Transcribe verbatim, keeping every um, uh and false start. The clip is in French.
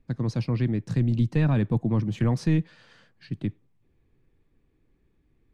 ça commence à changer, mais très militaire à l'époque où moi je me suis lancé. J'étais